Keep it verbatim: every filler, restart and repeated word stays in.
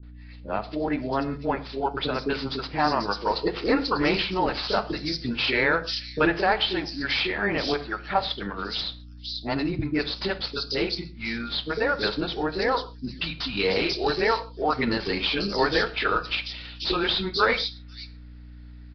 Uh, forty-one point four percent of businesses count on referrals. It's informational, it's stuff that you can share, but it's actually, you're sharing it with your customers, and it even gives tips that they could use for their business or their P T A or their organization or their church. So there's some great